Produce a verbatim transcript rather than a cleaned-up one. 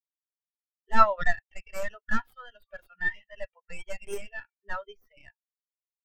La obra recrea el ocaso de los personajes de la epopeya griega La Odisea.